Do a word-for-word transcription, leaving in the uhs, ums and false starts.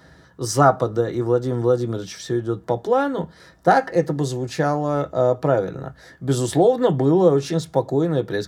Запада и Владимира Владимировича все идет по плану, так это бы звучало э, правильно. Безусловно, было очень спокойное пресс